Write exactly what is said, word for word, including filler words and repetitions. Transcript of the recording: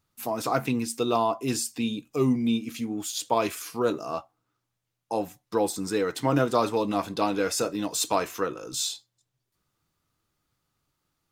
Files, I think is the la- is the only, if you will, spy thriller of Brosnan's era. Tomorrow Never Dies Well Enough and Die Another Day are certainly not spy thrillers.